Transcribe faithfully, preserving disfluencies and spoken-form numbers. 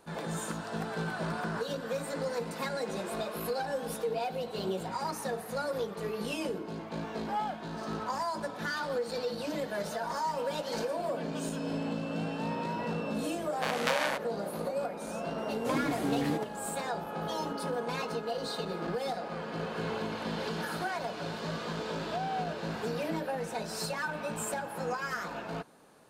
The invisible intelligence that flows through everything is also flowing through you. All the powers in the universe are already yours. You are a miracle of force, and matter making itself into imagination and will. Incredible! The universe has shouted itself alive.